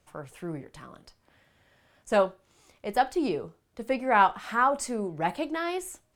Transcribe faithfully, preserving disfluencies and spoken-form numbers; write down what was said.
for through your talent. So it's up to you to figure out how to recognize